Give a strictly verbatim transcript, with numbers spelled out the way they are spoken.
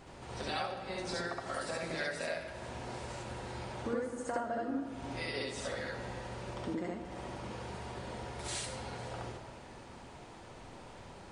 So now insert our secondary set. Where's the stop button? It's right here. Okay.